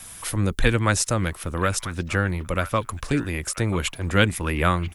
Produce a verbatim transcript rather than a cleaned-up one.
from the pit of my stomach for the rest of the journey, but I felt completely extinguished and dreadfully young.